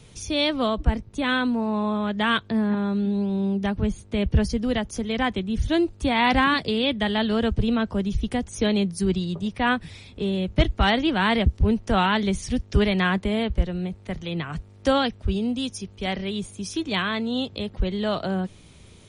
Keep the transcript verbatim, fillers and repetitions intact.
Dicevo, partiamo da, um, da queste procedure accelerate di frontiera e dalla loro prima codificazione giuridica, e per poi arrivare appunto alle strutture nate per metterle in atto, e quindi C P R I siciliani e quello uh,